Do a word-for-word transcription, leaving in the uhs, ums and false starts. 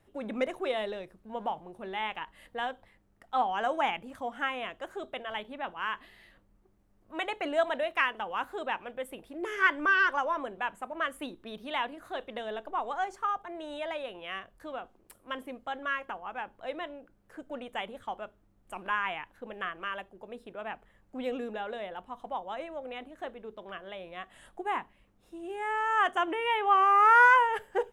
กูยังไม่ได้คุยอะไรเลยคือกูมาบอกมึงคนแรกอะแล้วอ๋อแล้วแหวนที่เขาให้อ่ะก็คือเป็นอะไรที่แบบว่าไม่ได้เป็นเรื่องมาด้วยกันแต่ว่าคือแบบมันเป็นสิ่งที่นานมากแล้วว่าเหมือนแบบสักประมาณสี่ปีที่แล้วที่เคยไปเดินแล้วก็บอกว่าเอ้ยชอบอันนี้อะไรอย่างเงี้ยคือแบบมันซิมเปิลมากแต่ว่าแบบเอ้ยมันคือกูดีใจที่เขาแบบจำได้อ่ะคือมันนานมากแล้วกูก็ไม่คิดว่าแบบกูยังลืมแล้วเลยแล้วพอเขาบอกว่าไอ้วงเนี้ยที่เคยไปดูตรงนั้นอะไรอย่างเงี้ยกูแบบเฮียจำได้ไงวะ